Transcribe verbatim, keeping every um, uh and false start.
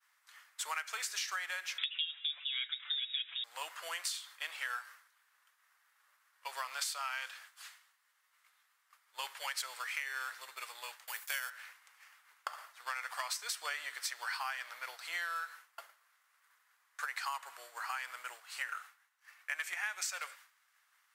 So when I place the straight edge, low points in here, over on this side, low points over here, a little bit of a low point there. To run it across this way, you can see we're high in the middle here, pretty comparable, we're high in the middle here. And if you have a set of